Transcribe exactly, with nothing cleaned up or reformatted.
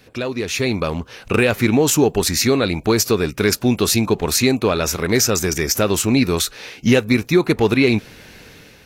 Claudia Sheinbaum reafirmó su oposición al impuesto del tres punto cinco por ciento a las remesas desde Estados Unidos y advirtió que podría